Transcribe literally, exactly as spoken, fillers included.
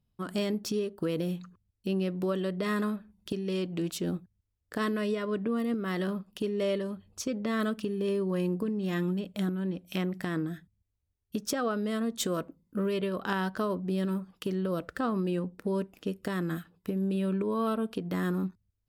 en tye kwede inge bwolo dano ki lee ducu kan oyabo dwone malo ki lelo ci dano ki lee weng guniang ni enoni en kana. I cawa meno cut rwede oa ka obino ki Lot ka omiyo pwod ki kana pi miyo lworo ki dano.